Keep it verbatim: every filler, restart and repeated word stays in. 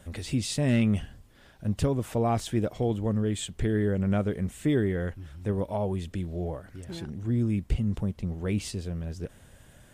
because he's saying until the philosophy that holds one race superior and another inferior, mm-hmm. there will always be war. Yeah. So yeah. really pinpointing racism as the